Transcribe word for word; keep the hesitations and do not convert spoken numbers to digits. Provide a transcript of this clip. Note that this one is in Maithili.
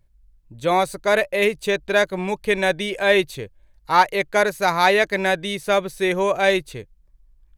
जँस्कर एहि क्षेत्रक मुख्य नदी अछि आ एकर सहायक नदीसब सेहो अछि।